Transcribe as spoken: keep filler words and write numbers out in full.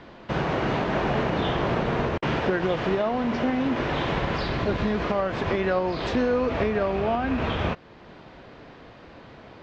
There goes the Owen train. This new car is eight oh two, eight oh one.